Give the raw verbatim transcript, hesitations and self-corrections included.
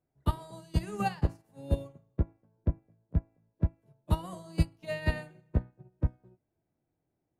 all you ask for, all you care.